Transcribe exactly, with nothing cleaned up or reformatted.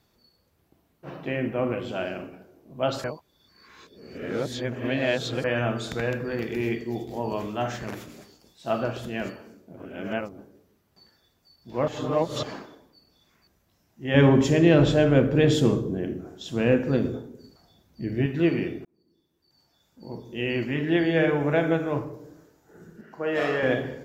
Team događajem. Vas se menja jedan svetli i u ovom našem sadašnjem vremenu. Gospod je učinio sebe prisutnim, svetlim i vidljivim. I vidljiv je u vremenu koje je